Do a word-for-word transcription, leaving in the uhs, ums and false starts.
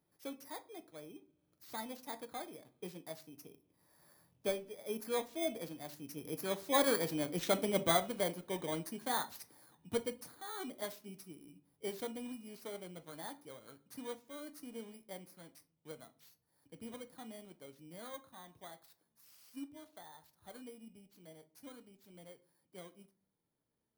So technically, sinus tachycardia is an S T T. The, the atrial fib is an S T T. Atrial flutter is, an, is something above the ventricle going too fast. But the term S T T is something we use sort of in the vernacular to refer to the reentrant rhythms. The people that come in with those narrow, complex, super fast, one hundred eighty beats a minute, two hundred beats a minute, you know,